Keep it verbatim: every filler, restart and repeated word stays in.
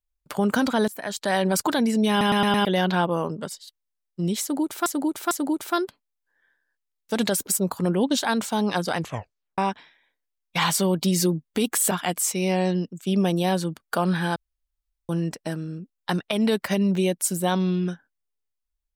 Pro- und Kontraliste erstellen, was gut an diesem Jahr gelernt habe und was ich nicht so gut fand, so gut, so gut fand. Ich würde das ein bisschen chronologisch anfangen, also einfach ja so die so Big Sachen erzählen, wie mein Jahr so begonnen hat. Und ähm, am Ende können wir zusammen